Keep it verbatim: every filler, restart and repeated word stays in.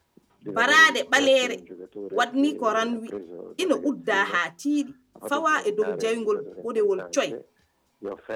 baraade ɓaleere waɗni ko ranwi ina udda haa tiiɗi fawa e dow jaygol boɗewol coy